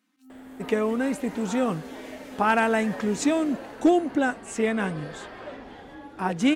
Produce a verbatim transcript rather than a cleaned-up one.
Que una institución para la inclusión cumpla cien años. Allí